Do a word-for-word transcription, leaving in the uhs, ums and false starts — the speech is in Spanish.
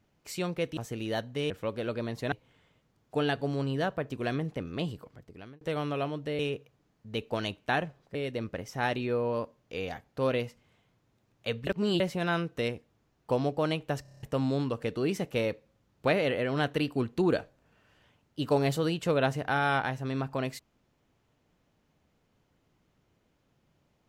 que tiene facilidad de lo que, lo que mencioné con la comunidad, particularmente en México, particularmente cuando hablamos de, de conectar eh, de empresarios, eh, actores. Es muy impresionante cómo conectas estos mundos que tú dices que pues era una tricultura. Y con eso dicho, gracias a, a esas mismas conexiones